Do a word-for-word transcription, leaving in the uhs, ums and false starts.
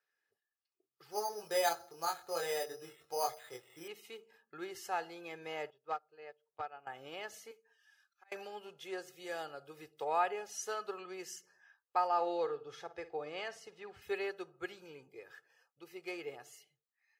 João Humberto Martorelli, do Sport Recife. Luiz Salim Emédio, do Atlético Paranaense. Raimundo Dias Viana, do Vitória. Sandro Luiz Palaoro, do Chapecoense. Wilfredo Brinlinger, do Figueirense.